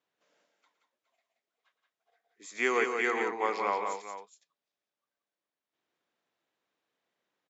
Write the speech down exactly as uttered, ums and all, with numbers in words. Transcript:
сделай первую пожалуйста